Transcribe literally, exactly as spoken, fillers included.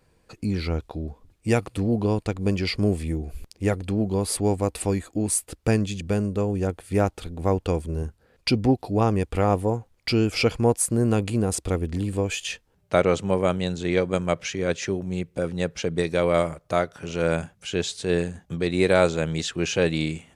I rzekł: jak długo tak będziesz mówił? Jak długo słowa Twoich ust pędzić będą jak wiatr gwałtowny? Czy Bóg łamie prawo? Czy Wszechmocny nagina sprawiedliwość? Ta rozmowa między Jobem a przyjaciółmi pewnie przebiegała tak, że wszyscy byli razem i słyszeli